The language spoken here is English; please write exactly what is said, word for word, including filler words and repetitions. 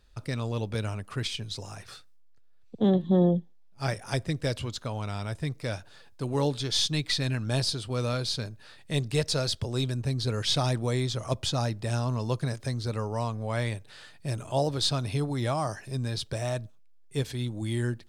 in a little bit on a Christian's life. Mm-hmm. I, I think that's what's going on. I think uh, the world just sneaks in and messes with us and, and gets us believing things that are sideways or upside down or looking at things that are wrong way. And, and all of a sudden, here we are in this bad, iffy, weird,